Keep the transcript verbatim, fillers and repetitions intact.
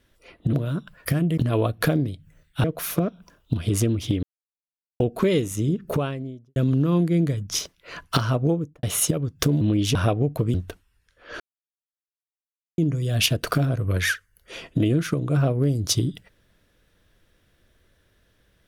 kandi na wakame akufa muheze muhimba. Okwezi kwanyigira munonga engagi ahabwo butasya butomu mwija ahabwo kubintu. Indo yashatuka harubaju. Niyo nshonga habwenki